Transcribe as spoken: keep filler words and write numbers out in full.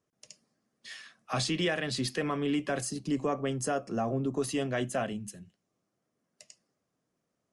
Asiriarren sistema militar ziklikoak behintzat lagunduko zion gaitza arintzen.